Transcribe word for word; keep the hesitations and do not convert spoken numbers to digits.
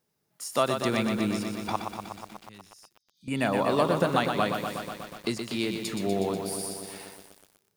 started doing these because, you know, a lot of the nightlife is geared towards